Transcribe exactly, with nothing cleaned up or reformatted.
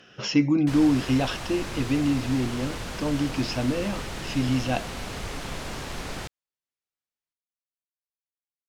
Segundo Iriarte est vénézuélien, tandis que sa mère, Felisa